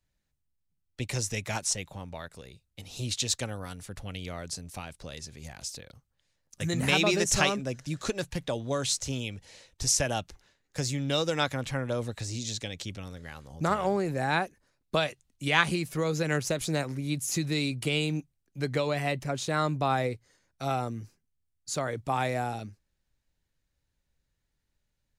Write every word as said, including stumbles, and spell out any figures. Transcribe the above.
because they got Saquon Barkley, and he's just going to run for twenty yards in five plays if he has to. Like, maybe the Titans, like, you couldn't have picked a worse team to set up because you know they're not going to turn it over because he's just going to keep it on the ground the whole time. Not only that, but, yeah, he throws an interception that leads to the game, the go-ahead touchdown by, um, sorry, by, uh,